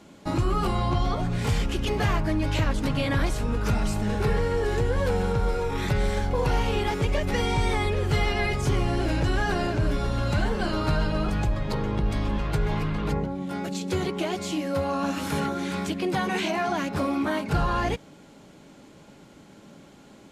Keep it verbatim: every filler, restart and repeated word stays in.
Ooh, kicking back on your couch, making eyes from across the room. Wait, I think I've been there too. What you do to get you off? Taking down her hair like, oh my God.